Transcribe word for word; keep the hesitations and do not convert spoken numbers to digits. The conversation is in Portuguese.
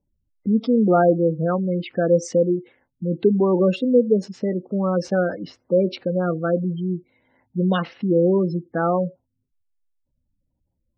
Peaky Blinders, realmente, cara, é série muito boa. Eu gosto muito dessa série com essa estética, né? A vibe de, de mafioso e tal.